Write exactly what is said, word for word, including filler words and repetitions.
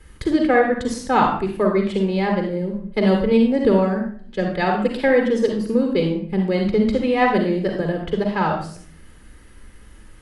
to the driver to stop before reaching the avenue, and opening the door, jumped out of the carriage as it was moving and went into the avenue that led up to the house.